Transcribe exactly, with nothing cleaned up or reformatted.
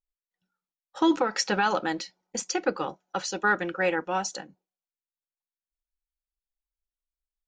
Holbrook's development is typical of suburban Greater Boston.